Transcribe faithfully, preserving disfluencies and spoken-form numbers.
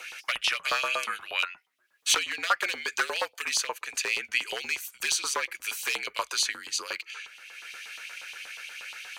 by jumping on the third one. So you're not going to, they're all pretty self-contained. The only, this is like the thing about the series, like,